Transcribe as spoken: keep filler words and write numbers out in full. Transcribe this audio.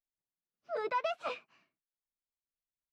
無駄です。